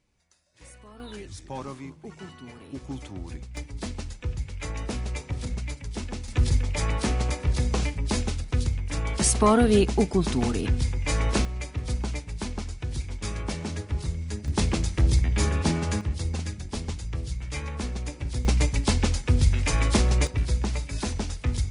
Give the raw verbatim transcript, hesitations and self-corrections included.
Sporovi, Sporovi u kulturi. U kulturi. Sporovi u kulturi.